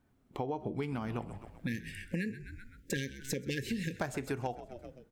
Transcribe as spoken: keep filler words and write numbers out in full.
เพราะว่าผมวิ่งน้อยลงนะเพราะฉะนั้นจากสัปดาห์ที่ แปดสิบจุดหก